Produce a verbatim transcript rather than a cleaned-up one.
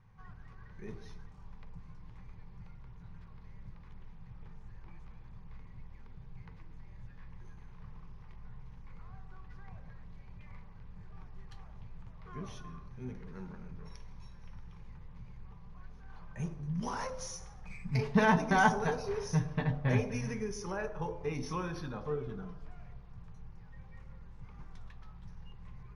Bitch. Good shit. That nigga remember that, bro. Ain't what? Ain't these niggas slashes? Ain't these niggas slash? Hey, slow this shit down. Slow this shit down.